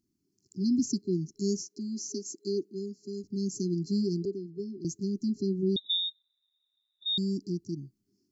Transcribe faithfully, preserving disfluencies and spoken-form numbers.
Number sequence S two six eight one five nine seven G and date of birth is nineteenth February twenty eighteen.